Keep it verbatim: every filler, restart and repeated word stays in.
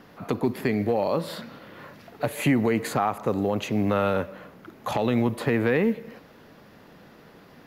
The good thing was, a few weeks after launching the Collingwood T V,